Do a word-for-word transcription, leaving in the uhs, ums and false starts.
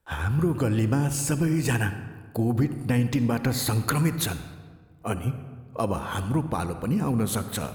हाम्रो गल्लीमा सबैजना कोभिड नाइन्टिनबाट सङ्क्रमित छन् अनि अब हाम्रो पालो पनि आउन सक्छ।